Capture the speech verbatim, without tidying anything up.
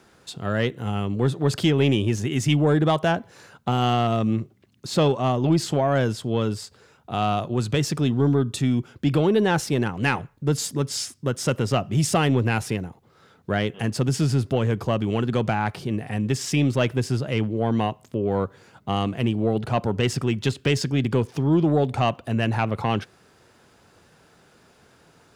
All right. Um, where's where's Chiellini? He's, is he worried about that? Um, so uh, Luis Suarez was uh, was basically rumored to be going to Nacional. Now let's let's let's set this up. He signed with Nacional, right? And so this is his boyhood club. He wanted to go back, and and this seems like this is a warm up for um, any World Cup, or basically just basically to go through the World Cup and then have a contract.